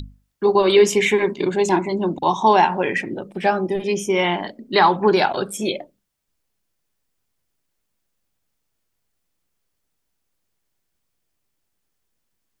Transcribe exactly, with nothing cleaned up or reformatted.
如果尤其是比如说想申请博后呀或者什么的，不知道你对这些了不了解？